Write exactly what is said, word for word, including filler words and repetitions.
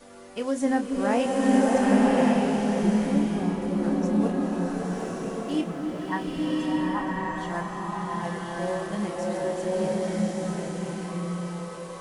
It was in a bright blue day. Even the captain's hat, sharp by the cold and exercise again.